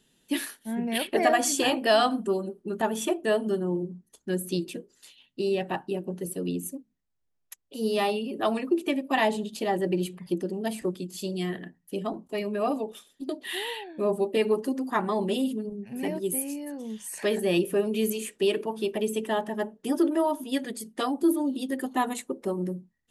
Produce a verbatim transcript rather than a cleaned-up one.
Meu Eu tava Deus, imagina. chegando, eu tava chegando no, no sítio e, apa- e aconteceu isso. E aí, o único que teve coragem de tirar as abelhas, porque todo mundo achou que tinha ferrão, foi o meu avô. Meu avô pegou tudo com a mão mesmo, não Meu sabia se... Deus. Pois é, e foi um desespero, porque parecia que ela estava dentro do meu ouvido, de tanto zumbido que eu estava escutando.